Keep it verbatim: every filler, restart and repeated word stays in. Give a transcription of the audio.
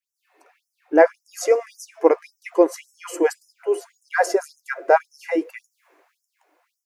La agrupación más importante consiguió su estatus gracias al cantar de Heike.